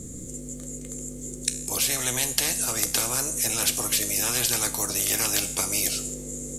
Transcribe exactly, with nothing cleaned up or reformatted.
Posiblemente habitaban en las proximidades de la cordillera del Pamir.